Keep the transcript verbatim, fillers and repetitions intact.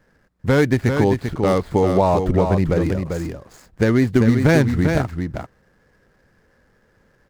Very difficult, Very difficult uh, for a while uh, for to love anybody, to love anybody else. else. There is the there revenge, is the revenge rebound.